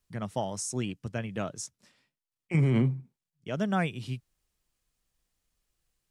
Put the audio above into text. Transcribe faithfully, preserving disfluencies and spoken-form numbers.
going to fall asleep, but then he does. Mm-hmm. The other night, he